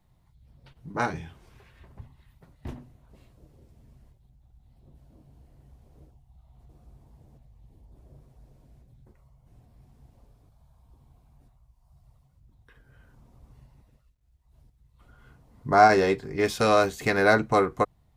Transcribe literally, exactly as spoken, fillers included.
Vaya. Vaya, y y eso es general por, por